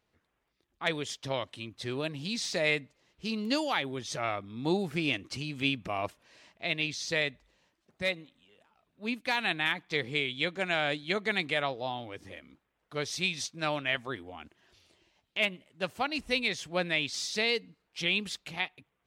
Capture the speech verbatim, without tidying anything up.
I was talking to, and he said he knew I was a movie and T V buff, and he said, then we've got an actor here. You're gonna you're gonna get along with him because he's known everyone. And the funny thing is, when they said James Ca-